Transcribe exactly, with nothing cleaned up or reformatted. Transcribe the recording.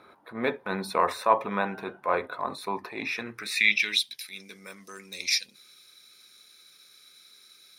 Commitments are supplemented by consultation procedures between the member nations.